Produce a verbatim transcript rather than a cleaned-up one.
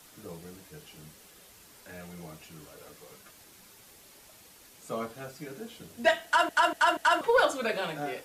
is over in the kitchen, and we want you to write our book. So I passed the audition. That, I'm, I'm, I'm, I'm, who else would I gonna uh, get?